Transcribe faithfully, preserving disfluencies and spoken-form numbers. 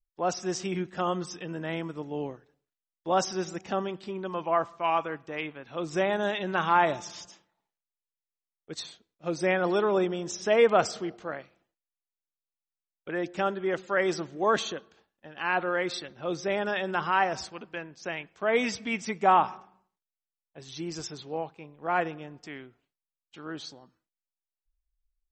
Blessed is he who comes in the name of the Lord. Blessed is the coming kingdom of our father David. Hosanna in the highest. Which Hosanna literally means save us, we pray. But it had come to be a phrase of worship and adoration. Hosanna in the highest would have been saying, praise be to God, as Jesus is walking, riding into Jerusalem.